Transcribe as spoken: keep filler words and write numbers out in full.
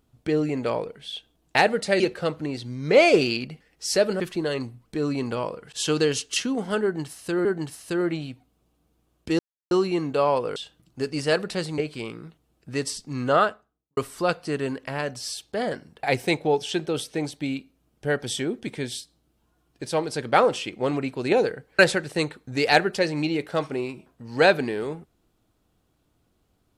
billion dollars. Advertising companies made seven hundred fifty-nine billion dollars. So there's two hundred thirty billion dollars that these advertising making that's not reflected in ad spend. I think, well, shouldn't those things be pari passu? Because it's almost like a balance sheet. One would equal the other. And I start to think the advertising media company revenue